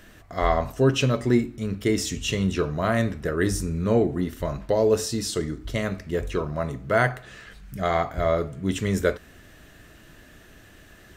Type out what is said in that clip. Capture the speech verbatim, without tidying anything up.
Uh, fortunately, in case you change your mind, there is no refund policy, so you can't get your money back, uh, uh, which means that